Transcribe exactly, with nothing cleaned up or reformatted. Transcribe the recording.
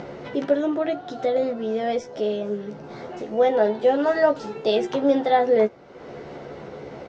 Y perdón por quitar el video, es que, bueno, yo no lo quité, es que mientras les